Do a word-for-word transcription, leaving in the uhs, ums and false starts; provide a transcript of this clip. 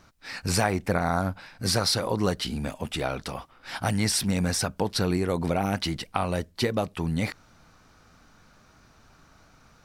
Zajtra zase odletíme odtiaľto a nesmieme sa po celý rok vrátiť, ale teba tu nech...